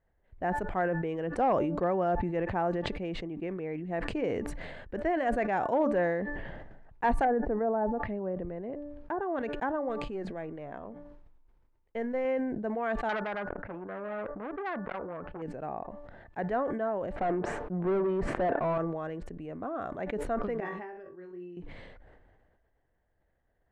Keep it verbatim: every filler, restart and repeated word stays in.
That's a part of being an adult. You grow up, you get a college education, you get married, you have kids. But then as I got older, I started to realize, okay, wait a minute. I don't want to, I don't want kids right now. And then the more I thought about it, I was like, okay, you know what? Maybe I don't want kids at all. I don't know if I'm really set on wanting to be a mom. Like, it's something I haven't really